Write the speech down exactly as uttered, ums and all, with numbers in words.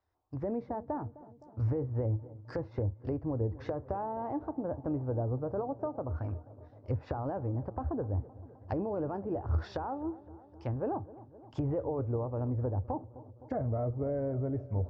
זה מי שאתה, וזה קשה להתמודד כשאתה אין לך את המזוודה הזאת ואתה לא רוצה אותה בחיים. אפשר להבין את הפחד הזה. האם הוא רלוונטי לעכשיו? כן ולא. כי זה עוד לא, אבל המזוודה פה. כן, ואז זה, זה לסמוך